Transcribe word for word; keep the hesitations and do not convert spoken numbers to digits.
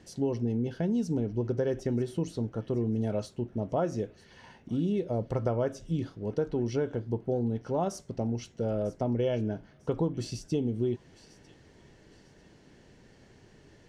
сложные механизмы благодаря тем ресурсам, которые у меня растут на базе, и а, продавать их. Вот это уже как бы полный класс, потому что там реально, в какой бы системе вы